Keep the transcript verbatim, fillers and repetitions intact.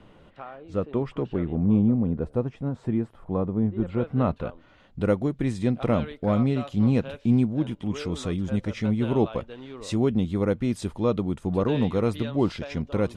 За то, что, по его мнению, мы недостаточно средств вкладываем в бюджет НАТО. Дорогой президент Трамп, у Америки нет и не будет лучшего союзника, чем Европа. Сегодня европейцы вкладывают в оборону гораздо больше, чем тратят